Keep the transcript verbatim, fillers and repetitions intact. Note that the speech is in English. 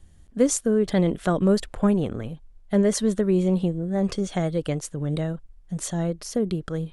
This the lieutenant felt most poignantly, and this was the reason he leant his head against the window and sighed so deeply.